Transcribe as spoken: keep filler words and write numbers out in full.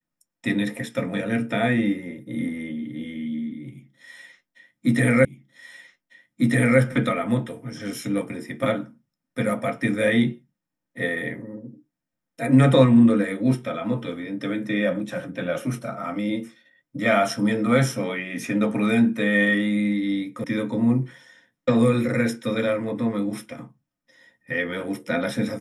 Tienes que estar muy alerta y, y, y tener, re- y tener respeto a la moto, eso es lo principal. Pero a partir de ahí, eh, no a todo el mundo le gusta la moto, evidentemente a mucha gente le asusta. A mí, ya asumiendo eso y siendo prudente y con sentido común, todo el resto de las motos me gusta. Eh, me gusta la sensación